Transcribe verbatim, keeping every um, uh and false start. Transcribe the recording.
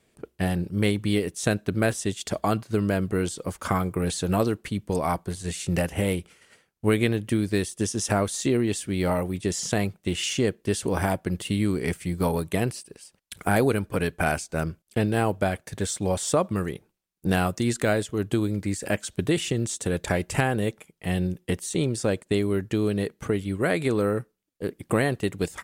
and maybe it sent the message to other members of Congress and other people opposition that, hey, we're going to do this. This is how serious we are. We just sank this ship. This will happen to you if you go against this. I wouldn't put it past them. And now back to this lost submarine. Now, these guys were doing these expeditions to the Titanic, and it seems like they were doing it pretty regular, uh, granted with